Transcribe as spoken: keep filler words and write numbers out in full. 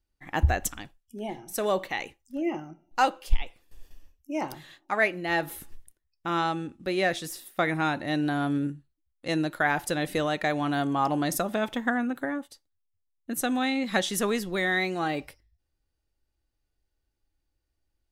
at that time. Yeah. So, okay. Yeah. Okay. Yeah. All right, Nev. Um, but yeah, she's fucking hot in, um, in The Craft, and I feel like I want to model myself after her in The Craft in some way. How she's always wearing, like,